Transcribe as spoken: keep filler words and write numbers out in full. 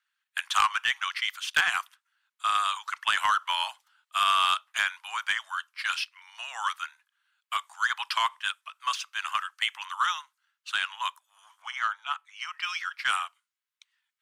and Tom Medigno, chief of staff, uh, who could play hardball. Uh, and boy, they were just more than agreeable. Talk to, must have been one hundred people in the room saying, look, we are not, you do your job.